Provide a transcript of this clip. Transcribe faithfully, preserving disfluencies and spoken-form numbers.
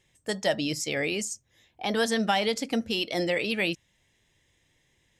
the W Series, and was invited to compete in their E-Race